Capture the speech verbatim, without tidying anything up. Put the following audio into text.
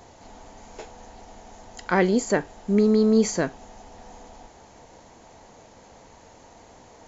алиса мимимиса